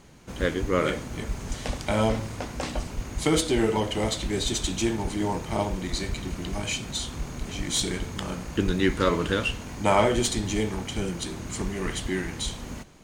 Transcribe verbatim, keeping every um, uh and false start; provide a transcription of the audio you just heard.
Have you? Right. Yeah. yeah. Um, first area I'd like to ask you about is just a general view on Parliament executive relations, as you see it at the moment. In the new Parliament House? No, just in general terms, from your experience.